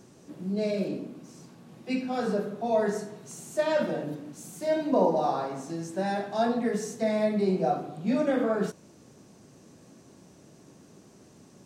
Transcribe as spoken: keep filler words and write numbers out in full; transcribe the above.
names. Because, of course, seven symbolizes that understanding of universe